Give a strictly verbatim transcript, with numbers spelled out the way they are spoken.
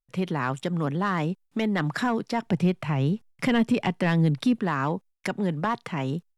ประเทศลาวจํานวนหลายแม่นนําเข้าจากประเทศไทยขณะที่อัตราเงินกีบลาวกับเงินบาทไทย